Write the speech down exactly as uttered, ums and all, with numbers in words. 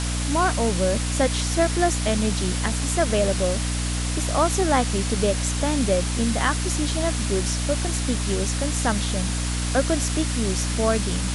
Moreover, such surplus energy as is available is also likely to be expended in the acquisition of goods for conspicuous consumption or conspicuous hoarding.